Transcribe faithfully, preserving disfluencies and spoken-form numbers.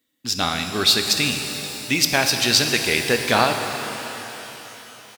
nine, verse sixteen. These passages indicate that God